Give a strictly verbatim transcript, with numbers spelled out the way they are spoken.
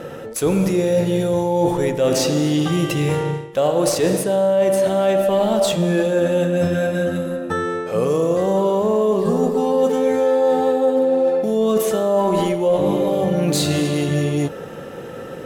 终点又回到起点，到现在才发觉，哦，路过的人我早已忘记。